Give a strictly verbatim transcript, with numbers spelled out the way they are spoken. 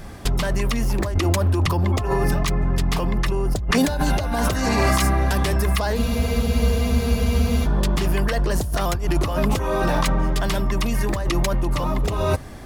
Now the reason why they want to come close, come close. You know me got my sticks, I get to fight. Living reckless, I don't need a controller. And I'm the reason why they want to come close.